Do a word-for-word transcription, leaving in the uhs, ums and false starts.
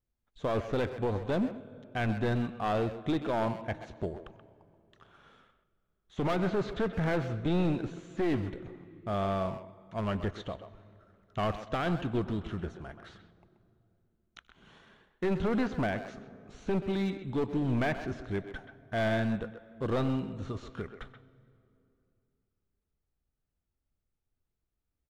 So I'll select both of them and then I'll click on export. So my this script has been saved uh, on my desktop. Now it's time to go to three ds Max. In three ds Max, simply go to Max script and run this script.